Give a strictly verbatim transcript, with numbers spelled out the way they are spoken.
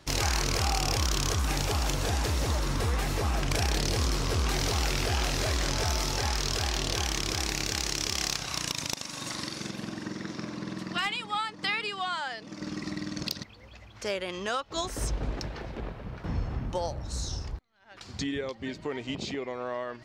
twenty-one thirty-one. Data knuckles. Balls. D D L B is putting a heat shield on her arm.